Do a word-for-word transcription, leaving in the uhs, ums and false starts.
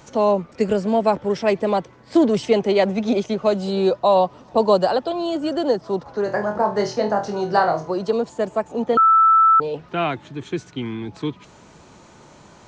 w tych rozmowach poruszali temat cudu świętej Jadwigi, jeśli chodzi o pogodę. Ale to nie jest jedyny cud, który tak naprawdę święta czyni dla nas, bo idziemy w sercach z intensywniej. Tak, przede wszystkim cud